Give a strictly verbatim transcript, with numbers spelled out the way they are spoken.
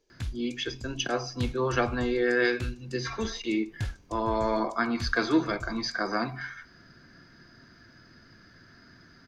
I przez ten czas nie było żadnej dyskusji o ani wskazówek, ani wskazań.